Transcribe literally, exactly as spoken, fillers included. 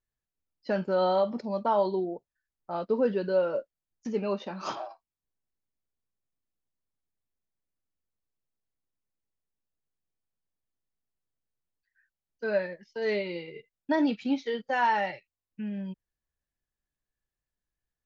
选择不同的道路，呃，都会觉得自己没有选好。对，所以那你平时在嗯